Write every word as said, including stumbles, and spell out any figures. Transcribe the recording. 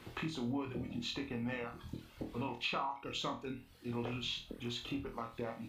piece of wood that we can stick in there, a little chalk or something. It'll just just keep it like that.